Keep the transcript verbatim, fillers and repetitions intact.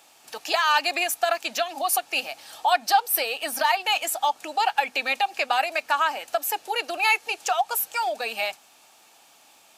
तो क्या आगे भी इस तरह की जंग हो सकती है? और जब से इजराइल ने इस अक्टूबर अल्टीमेटम के बारे में कहा है, तब से पूरी दुनिया इतनी चौकस क्यों हो गई है?